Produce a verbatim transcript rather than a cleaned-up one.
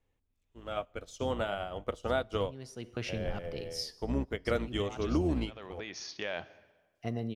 una persona, un personaggio eh, comunque grandioso, l'unico